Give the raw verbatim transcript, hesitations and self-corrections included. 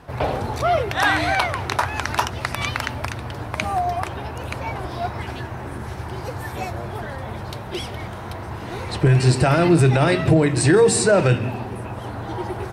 Spence's time was a nine point oh seven.